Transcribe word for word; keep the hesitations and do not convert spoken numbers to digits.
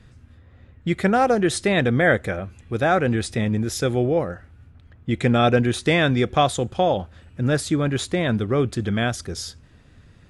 You cannot understand America without understanding the Civil War. You cannot understand the Apostle Paul unless you understand the road to Damascus.